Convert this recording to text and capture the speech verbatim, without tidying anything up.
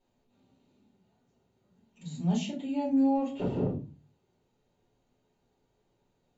значит я мертв.